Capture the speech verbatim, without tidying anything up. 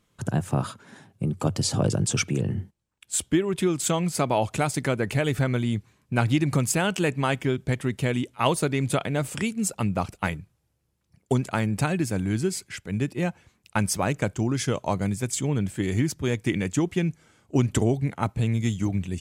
einfach in Gotteshäusern zu spielen. Spiritual Songs, aber auch Klassiker der Kelly Family. Nach jedem Konzert lädt Michael Patrick Kelly außerdem zu einer Friedensandacht ein. Und einen Teil des Erlöses spendet er an zwei katholische Organisationen für Hilfsprojekte in Äthiopien und drogenabhängige Jugendliche.